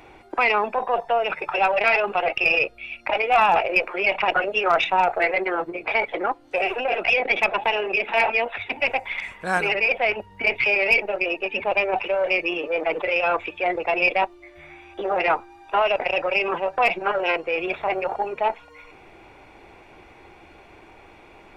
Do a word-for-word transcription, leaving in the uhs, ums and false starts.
Bueno, un poco todos los que colaboraron para que Canela eh, pudiera estar conmigo allá por el año dos mil trece, ¿no? Pero algunos de los clientes ya pasaron diez años claro. desde ese, ese evento que, que se hizo acá en Las Flores y en la entrega oficial de Canela. Y bueno, todo lo que recorrimos después, ¿no? Durante diez años juntas.